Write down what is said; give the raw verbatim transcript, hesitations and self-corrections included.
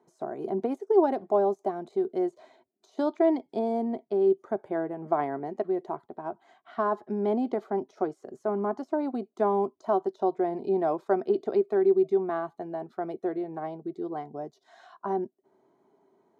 Sorry. And basically what it boils down to is children in a prepared environment that we had talked about have many different choices. So in Montessori, we don't tell the children, you know, from eight to eight thirty, we do math, and then from eight thirty to nine, we do language. Um,